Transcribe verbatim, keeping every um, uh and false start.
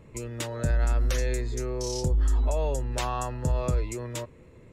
You know that I miss you. Oh mama, you know